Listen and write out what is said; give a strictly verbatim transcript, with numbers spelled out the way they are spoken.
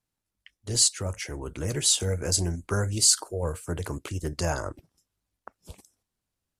This structure would later serve as an impervious core for the completed dam.